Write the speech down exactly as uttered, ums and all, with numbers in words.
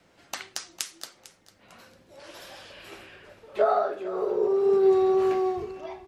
Jojo.